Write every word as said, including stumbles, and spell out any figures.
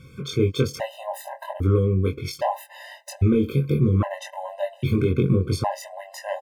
Actually, just taking off that kind of long, whippy stuff to make it a bit more manageable, and then you can be a bit more precise in winter.